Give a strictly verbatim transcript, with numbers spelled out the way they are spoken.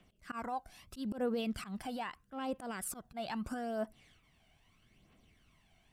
ทารกที่บริเวณถังขยะใกล้ตลาดสดในอำเภอ